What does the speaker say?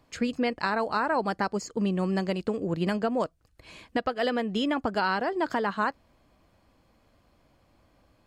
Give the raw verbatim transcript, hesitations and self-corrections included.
treatment araw-araw matapos uminom ng ganitong uri ng gamot. Napag-alaman din ng pag-aaral na kalahat